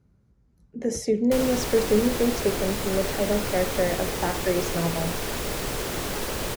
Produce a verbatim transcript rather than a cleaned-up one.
The pseudonym was presumably taken from the title character of Thackeray's novel.